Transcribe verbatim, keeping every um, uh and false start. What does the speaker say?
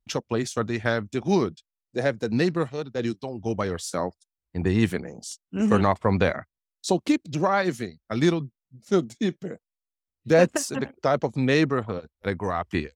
to a place where they have the hood. They have the neighborhood that you don't go by yourself in the evenings. Mm-hmm. If you're not from there. So keep driving a little, little deeper. That's the type of neighborhood that I grew up in.